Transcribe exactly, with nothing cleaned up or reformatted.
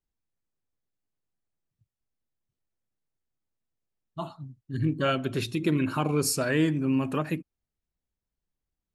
صح. انت بتشتكي من حر الصعيد لما تروح.